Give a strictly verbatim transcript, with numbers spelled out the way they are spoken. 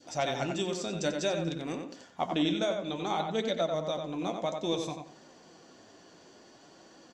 Sorry அஞ்சு வருஷம் ஜட்ஜாக இருந்திருக்கணும். அப்படி இல்லை அப்படின்னோம்னா அட்வொகேட்டாக பார்த்தா அப்படின்னோம்னா பத்து வருஷம்